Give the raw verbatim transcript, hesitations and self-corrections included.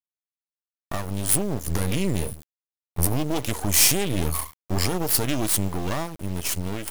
А внизу, в долине, в глубоких ущельях, уже воцарилась мгла и ночной